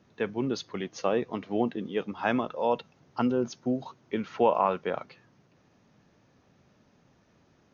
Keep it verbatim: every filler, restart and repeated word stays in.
der Bundespolizei und wohnt in ihrem Heimatort Andelsbuch in Vorarlberg.